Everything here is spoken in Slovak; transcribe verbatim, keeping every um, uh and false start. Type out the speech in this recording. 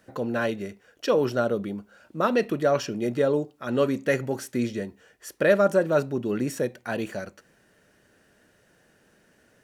kom nájde. Čo už narobím? Máme tu ďalšiu nedeľu a nový Techbox týždeň. Sprevádzať vás budú Lisette a Richard.